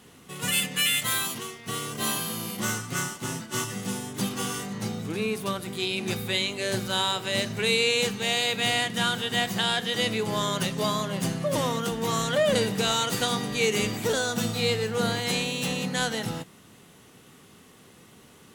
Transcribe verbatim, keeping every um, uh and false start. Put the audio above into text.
Please won't you keep your fingers off it, please, baby, don't you dare touch it. If you want it, want it, want it, want it, you gotta come get it, come and get it, well, ain't nothing